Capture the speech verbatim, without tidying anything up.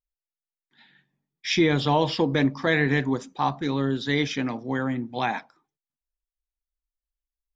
She has also been credited with popularization of wearing black.